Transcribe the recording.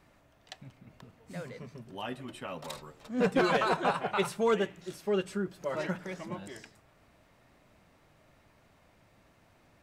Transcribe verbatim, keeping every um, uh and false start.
Noted. Lie to a child, Barbara. Do it. It's for the it's for the troops, Barbara. Like Christmas. Come up here.